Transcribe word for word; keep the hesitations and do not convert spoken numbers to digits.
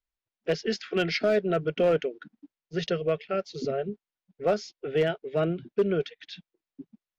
Es ist von entscheidender Bedeutung, sich darüber klar zu sein, was wer wann benötigt.